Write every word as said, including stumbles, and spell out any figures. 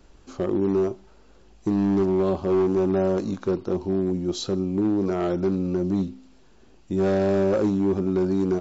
إن الله وملائكته يصلون على النبي يا أيها الذين